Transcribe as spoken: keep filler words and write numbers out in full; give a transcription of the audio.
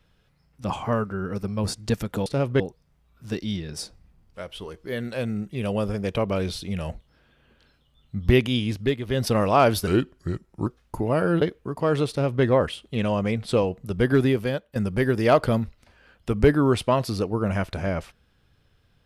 the harder or the most difficult to have big, the E is. Absolutely. And, and, you know, one of the things they talk about is, you know, big E's, big events in our lives that it, it requires, it requires us to have big R's. You know what I mean? So the bigger the event and the bigger the outcome, the bigger responses that we're going to have to have.